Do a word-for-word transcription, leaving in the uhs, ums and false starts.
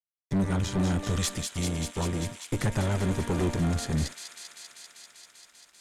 και μεγάλωσε μια τουριστική πόλη ή καταλάβαινε το πολύτιμο να είναι.